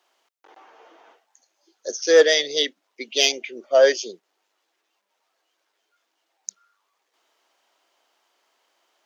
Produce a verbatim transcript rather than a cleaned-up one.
At thirteen, he began composing.